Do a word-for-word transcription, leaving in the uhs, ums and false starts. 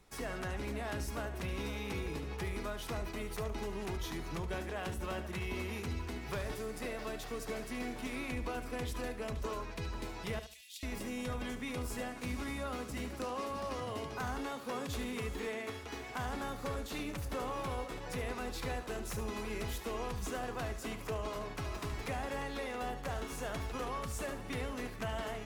На меня смотри, ты вошла в пятерку лучших, ну как раз, два, три. В эту девочку с картинки под хэштегом топ. Я из нее влюбился и в ее тикток. Она хочет грех, она хочет в топ. Девочка танцует, чтоб взорвать тикток. Королева танцев, просто белых най.